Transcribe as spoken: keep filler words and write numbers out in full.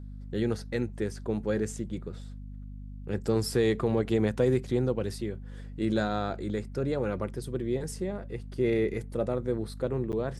y hay unos entes con poderes psíquicos. Entonces, como que me estáis describiendo parecido. Y la, y la historia, bueno, aparte de supervivencia, es que es tratar de buscar un lugar